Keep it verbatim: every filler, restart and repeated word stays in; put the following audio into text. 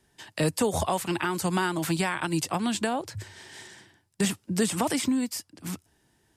uh, toch over een aantal maanden of een jaar aan iets anders dood. Dus, dus wat is nu het...